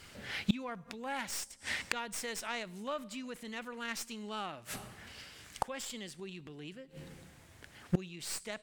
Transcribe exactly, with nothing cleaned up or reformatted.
You are blessed. God says, I have loved you with an everlasting love. Question is, will you believe it? Will you step